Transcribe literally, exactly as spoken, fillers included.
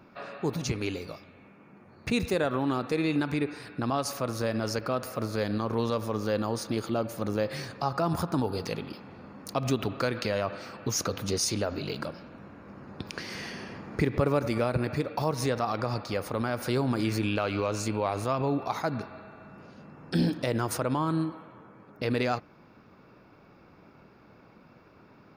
वो तुझे मिलेगा। फिर तेरा रोना, तेरे लिए ना फिर नमाज फ़र्ज़ है, ना ज़कात फ़र्ज़ है, ना रोज़ा फ़र्ज़ है, ना हुस्न अखलाक फ़र्ज़ है, आकाम ख़त्म हो गए तेरे लिए। अब जो तू करके आया उसका तुझे सिला मिलेगा। फिर परवरदिगार ने फिर और ज़्यादा आगाह किया, फरमाया फ़यौम इज़िन ला युअज़्ज़िबु अज़ाबहु अहद, ए नाफरमान, ए मेरे